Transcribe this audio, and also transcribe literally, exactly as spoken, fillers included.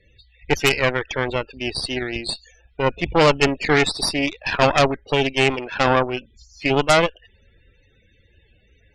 if it ever turns out to be a series. Uh, people have been curious to see how I would play the game and how I would feel about it.